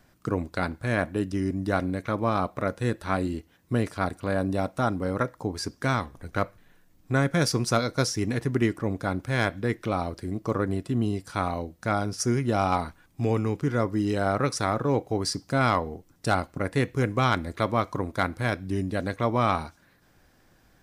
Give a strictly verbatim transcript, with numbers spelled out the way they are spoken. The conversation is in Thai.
กรมการแพทย์ได้ยืนยันนะครับว่าประเทศไทยไม่ขาดแคลนยาต้านไวรัสโควิด สิบเก้า นะครับนายแพทย์สมศักดิ์ อักษิณอธิบดีกรมการแพทย์ได้กล่าวถึงกรณีที่มีข่าวการซื้อยาโมนูพิราเวียรักษาโรคโควิด สิบเก้า จากประเทศเพื่อนบ้านนะครับว่ากรมการแพทย์ยืนยันนะครับว่า